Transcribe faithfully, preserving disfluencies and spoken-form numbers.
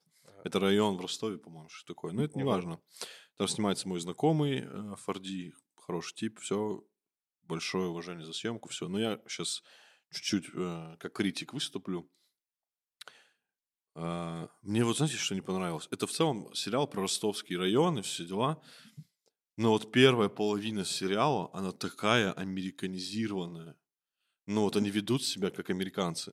Ага. Это район в Ростове, по-моему, что такое. Но это не важно. Там снимается мой знакомый Форди, хороший тип, все, большое уважение за съемку, все. Но я сейчас чуть-чуть э, как критик выступлю. Э, мне вот знаете, что не понравилось? Это в целом сериал про ростовский район и все дела. Но вот первая половина сериала, она такая американизированная. Ну вот они ведут себя как американцы.